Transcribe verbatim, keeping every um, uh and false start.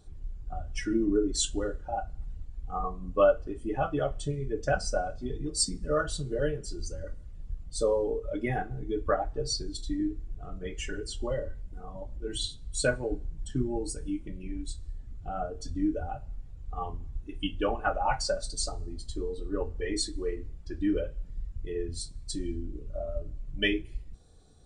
uh, true, really square cut. Um, but if you have the opportunity to test that, you, you'll see there are some variances there. So again, a good practice is to uh, make sure it's square. Now, there's several tools that you can use uh, to do that. Um, if you don't have access to some of these tools, a real basic way to do it is to uh, make